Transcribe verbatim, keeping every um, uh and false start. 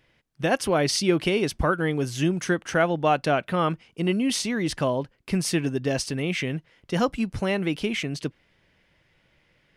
That's why C O K is partnering with Zoom Trip Travel Bot dot com in a new series called Consider the Destination to help you plan vacations to